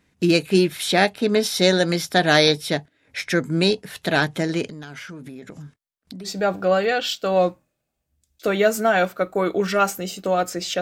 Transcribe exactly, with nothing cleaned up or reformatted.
який всякими силами старається, щоб ми втратили нашу віру. У себя в голове, что, что я знаю, в какой ужасной ситуации сейчас